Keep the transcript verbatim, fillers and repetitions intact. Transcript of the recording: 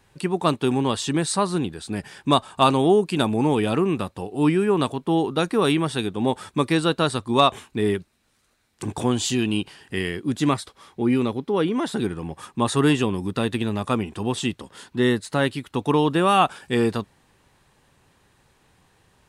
規模感というものは示さずにですね、まあ、あの大きなものをやるんだというようなことだけは言いましたけども、まあ、経済対策は、えー今週に、えー、打ちますというようなことは言いましたけれども、まあ、それ以上の具体的な中身に乏しいと。で、伝え聞くところでは、えー、た